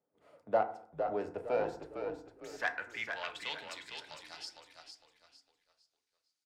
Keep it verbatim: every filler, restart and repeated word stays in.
That that was the first, the first set of people I was talking to for this podcast.